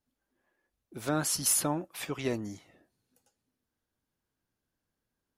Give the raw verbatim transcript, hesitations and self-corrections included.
vingt, six cents, Furiani